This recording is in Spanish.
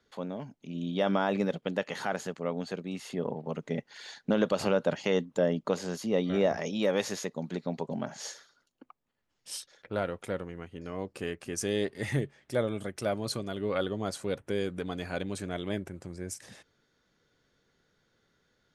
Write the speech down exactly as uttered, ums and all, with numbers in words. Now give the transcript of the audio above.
teléfono y llama a alguien de repente a quejarse por algún servicio o porque no le pasó la tarjeta y cosas así, ahí, Claro. ahí a veces se complica un poco más. Claro, claro, me imagino que, que ese, claro, los reclamos son algo, algo más fuerte de, de manejar emocionalmente, entonces